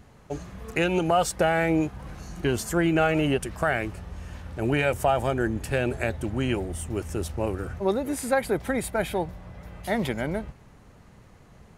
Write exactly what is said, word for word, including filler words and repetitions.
In the Mustang is three ninety at the crank, and we have five hundred ten at the wheels with this motor. Well, this is actually a pretty special engine, isn't it?